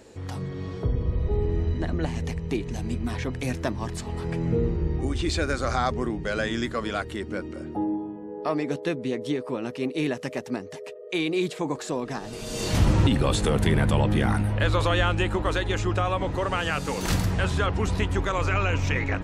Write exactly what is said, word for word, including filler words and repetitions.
Nem lehetek tétlen, míg mások értem harcolnak. Úgy hiszed, ez a háború beleillik a világképedbe? Amíg a többiek gyilkolnak, én életeket mentek. Én így fogok szolgálni. Igaz történet alapján. Ez az ajándékuk az Egyesült Államok kormányától. Ezzel pusztítjuk el az ellenséget.